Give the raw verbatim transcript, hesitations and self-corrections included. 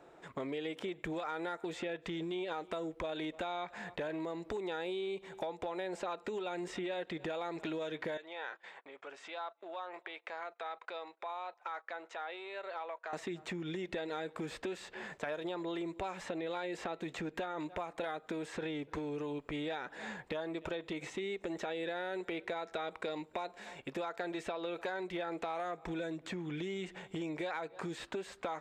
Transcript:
memiliki dua anak usia dini atau balita, dan mempunyai komponen satu lansia di dalam keluarganya. Ini bersiap uang P K H tahap keempat akan cair alokasi Juli dan Agustus, cairnya melimpah senilai satu juta empat ratus ribu rupiah, dan diprediksi pencairan P K H tahap keempat itu akan disalurkan di antara bulan Juli hingga Agustus tahun